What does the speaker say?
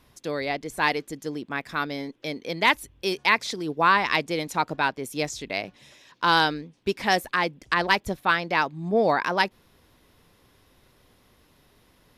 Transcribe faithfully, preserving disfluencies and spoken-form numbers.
story, I decided to delete my comment. And, and that's it, actually why I didn't talk about this yesterday, um, because I, I like to find out more. I like